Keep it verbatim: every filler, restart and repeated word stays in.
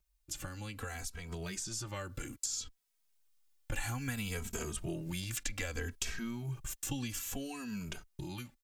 firmly grasping the laces of our boots. But how many of those will weave together two fully formed loops